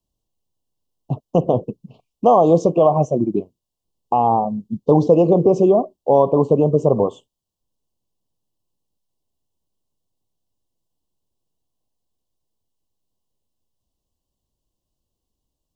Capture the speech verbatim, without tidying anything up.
No, yo sé que vas a salir bien. Ah, ¿te gustaría que empiece yo o te gustaría empezar vos?